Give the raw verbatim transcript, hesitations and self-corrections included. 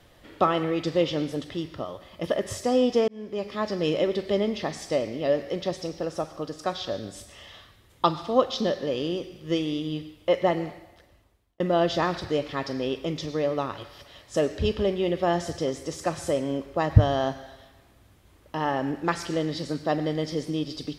binary divisions and people. If it had stayed in the academy, it would have been interesting, you know, interesting philosophical discussions. Unfortunately, the, it then emerged out of the academy into real life. So people in universities discussing whether um, masculinities and femininities needed to be